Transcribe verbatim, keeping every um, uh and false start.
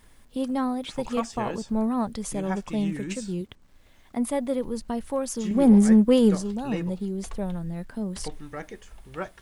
He acknowledged that he had fought with Morant to settle the claim for tribute, and said that it was by force of winds and waves alone that he was thrown on their coast. Open bracket, rect